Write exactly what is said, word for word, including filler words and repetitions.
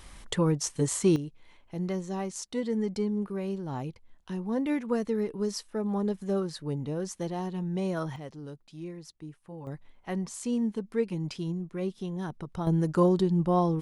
towards the sea, and as I stood in the dim gray light, I wondered whether it was from one of those windows that Adam Mayle had looked years before and seen the brigantine breaking up upon the Golden Ball